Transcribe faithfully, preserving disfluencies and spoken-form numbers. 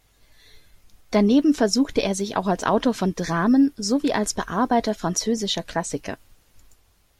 Daneben versuchte er sich auch als Autor von Dramen sowie als Bearbeiter französischer Klassiker.